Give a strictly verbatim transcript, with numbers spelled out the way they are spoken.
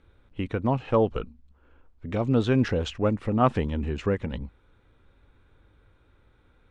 He could not help it. The governor's interest went for nothing in his reckoning.